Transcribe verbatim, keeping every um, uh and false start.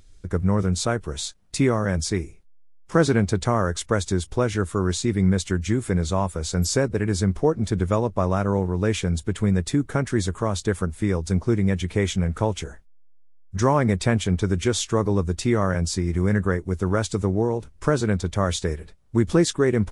of Northern Cyprus, T R N C. President Tatar expressed his pleasure for receiving Mister Juf in his office and said that it is important to develop bilateral relations between the two countries across different fields including education and culture. Drawing attention to the just struggle of the T R N C to integrate with the rest of the world, President Tatar stated, "We place great importance